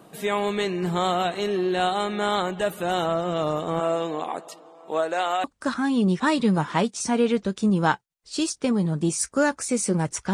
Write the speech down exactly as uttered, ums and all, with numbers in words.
ينفع منها إلا ما دفعت ولا。範囲にファイルが配置されるときには、システムのディスクアクセスが使